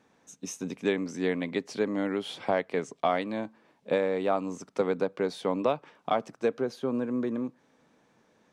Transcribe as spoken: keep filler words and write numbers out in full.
istediklerimizi yerine getiremiyoruz. Herkes aynı e, yalnızlıkta ve depresyonda. Artık depresyonlarım benim